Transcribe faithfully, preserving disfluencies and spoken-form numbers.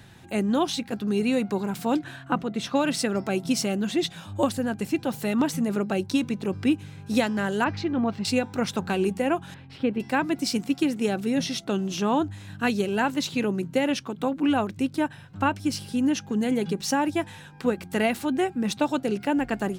ενός εκατομμυρίου υπογραφών από τις χώρες της Ευρωπαϊκής Ένωσης, ώστε να τεθεί το θέμα στην Ευρωπαϊκή Επιτροπή για να αλλάξει νομοθεσία προς το καλύτερο σχετικά με τις συνθήκες διαβίωσης των ζώων, αγελάδες, χειρομητέρες, κοτόπουλα, ορτίκια, πάπιες, χήνες, κουνέλια και ψάρια που εκτρέφονται με στόχο τελικά να καταργηθούν